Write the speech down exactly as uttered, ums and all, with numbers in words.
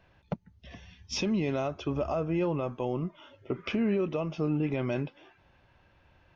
Similar to the alveolar bone, the periodontal ligament